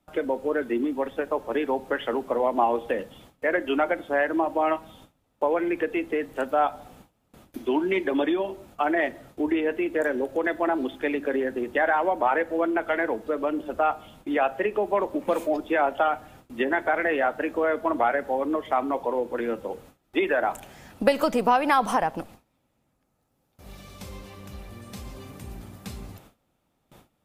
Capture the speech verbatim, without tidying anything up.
કે બપોરે ધીમી પડશે તો ફરી રોપવે શરૂ કરવામાં આવશે, ત્યારે જુનાગઢ શહેરમાં પણ પવનની ગતિ તેજ થતા ધૂળની ડમરીઓ અને ઉડી હતી, ત્યારે લોકોને પણ આ મુશ્કેલી કરી હતી। ત્યારે આવા ભારે પવનના કારણે રોપવે બંધ થતા યાત્રિકો પણ ઉપર પહોંચ્યા હતા, જેના કારણે યાત્રિકોએ પણ ભારે પવનનો સામનો કરવો પડ્યો હતો। જી ધરા, બિલકુલથી ભાવિના આભાર આપનો।